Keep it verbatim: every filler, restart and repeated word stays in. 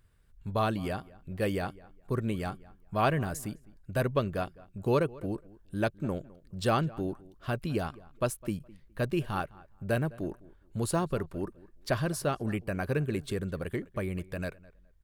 பாலியா, கயா, புர்னியா, வாரணாசி, தர்பங்கா, கோரக்பூர், லக்னோ, ஜான்பூர், ஹதியா, பஸ்தி, கதிஹார், தனபூர், முசாபர்பூர், சஹர்சா உள்ளிட்ட நகரங்களைச் சேர்ந்தவர்கள் பயணித்தனர்.